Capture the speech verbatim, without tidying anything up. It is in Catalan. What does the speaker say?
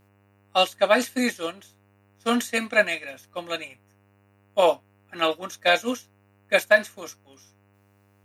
Els cavalls frisons són sempre negres com la nit o, en alguns casos, castanys foscos.